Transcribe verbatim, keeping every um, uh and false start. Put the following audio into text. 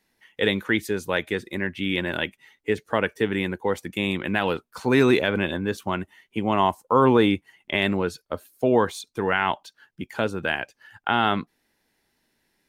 it increases like his energy and it, like his productivity in the course of the game. And that was clearly evident in this one. He went off early and was a force throughout because of that. Um,